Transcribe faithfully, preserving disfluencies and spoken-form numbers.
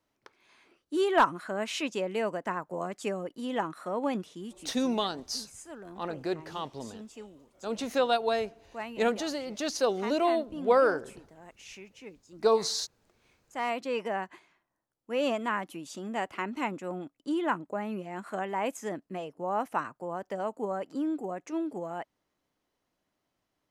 伊朗和世界六个大国就伊朗核问题举行第四轮会谈，星期五。Don't you feel that way? You know, just just a little word goes. 在这个维也纳举行的谈判中，伊朗官员和来自美国、法国、德国、英国、中国。